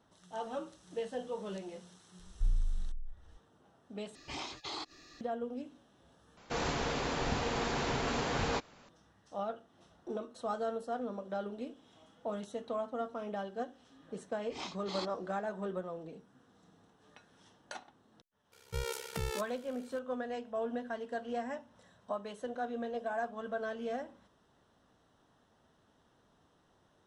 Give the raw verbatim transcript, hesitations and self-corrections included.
अब हम बेसन को घोलेंगे। बेसन डालूंगी और नम, स्वादानुसार नमक डालूंगी और इससे थोड़ा थोड़ा पानी डालकर इसका एक घोल बना गाढ़ा घोल बनाऊंगी। वड़े के मिक्सचर को मैंने एक बाउल में खाली कर लिया है और बेसन का भी मैंने गाढ़ा घोल बना लिया है।